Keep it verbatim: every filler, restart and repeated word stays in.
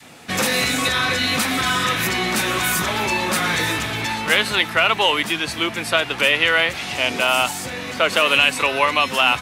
This is incredible. We do this loop inside the bay here, right? And uh, starts out with a nice little warm-up lap.